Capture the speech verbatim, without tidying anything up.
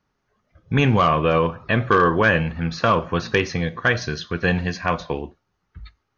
Meanwhile, though, Emperor Wen himself was facing a crisis within his household.